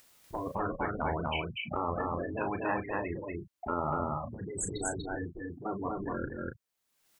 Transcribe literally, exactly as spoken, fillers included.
or, or, or knowledge, um, um, and that would add, uh, um, I guess, level of murder.